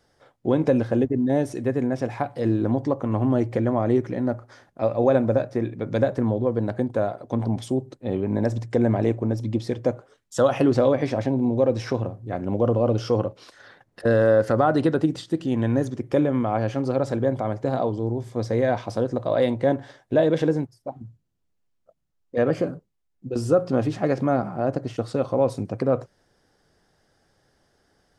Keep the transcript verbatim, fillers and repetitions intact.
وانت اللي خليت الناس اديت الناس الحق المطلق ان هم يتكلموا عليك، لانك اولا بدات بدات الموضوع بانك انت كنت مبسوط بان الناس بتتكلم عليك والناس بتجيب سيرتك، سواء حلو سواء وحش، عشان مجرد الشهره، يعني لمجرد غرض الشهره. آه، فبعد كده تيجي تشتكي ان الناس بتتكلم عشان ظاهره سلبيه انت عملتها او ظروف سيئه حصلت لك او ايا كان. لا يا باشا، لازم تستحمل. يا باشا بالظبط، ما فيش حاجه اسمها حياتك الشخصيه، خلاص انت كده.